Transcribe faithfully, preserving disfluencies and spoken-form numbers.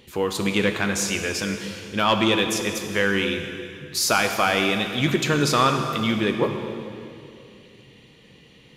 For so we get to kind of see this, and you know, albeit it's it's very sci-fi, and it, you could turn this on and you'd be like, what?